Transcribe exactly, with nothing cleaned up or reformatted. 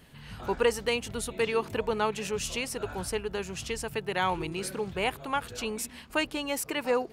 O presidente do Superior Tribunal de Justiça e do Conselho da Justiça Federal, ministro Humberto Martins, foi quem escreveu